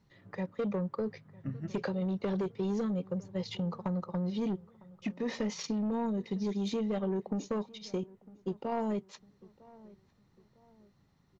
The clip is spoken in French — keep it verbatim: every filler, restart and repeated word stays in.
Qu'après, Bangkok, mmh. c'est quand même hyper dépaysant, mais comme ça reste une grande, grande ville, tu peux facilement te diriger vers le confort, tu sais, et pas être